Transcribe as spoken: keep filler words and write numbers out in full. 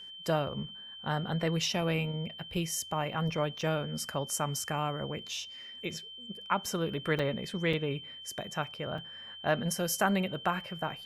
dome. Um, and they were showing a piece by Android Jones called Samskara, which is absolutely brilliant. It's really spectacular. Um, and so standing at the back of that